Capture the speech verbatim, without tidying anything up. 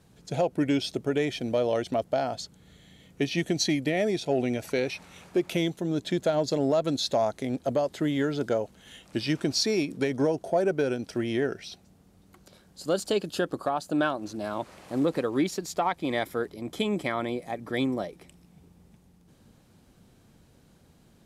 to help reduce the predation by largemouth bass. As you can see, Danny's holding a fish that came from the two thousand eleven stocking about three years ago. As you can see, they grow quite a bit in three years. So let's take a trip across the mountains now and look at a recent stocking effort in King County at Green Lake.